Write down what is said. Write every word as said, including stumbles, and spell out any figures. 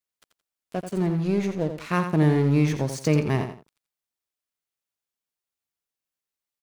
That's an unusual path and an unusual statement.